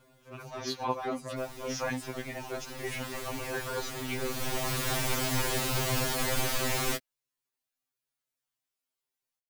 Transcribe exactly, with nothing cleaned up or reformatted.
The small group conducted scientific investigation on the University of